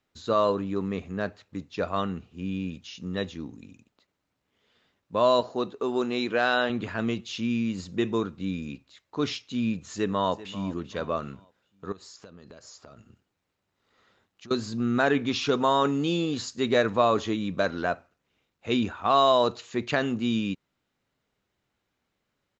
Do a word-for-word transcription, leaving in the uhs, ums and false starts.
زاری و محنت به جهان هیچ نجویید. با خود و نیرنگ همه چیز ببردید، کشتید ز ما پیر و جوان رستم دستان. جز مرگ شما نیست دگر واژه‌ای بر لب، هیهات فکندید